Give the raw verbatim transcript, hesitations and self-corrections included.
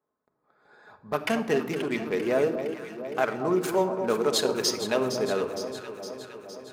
Vacante el título imperial, Arnulfo logró ser designado emperador.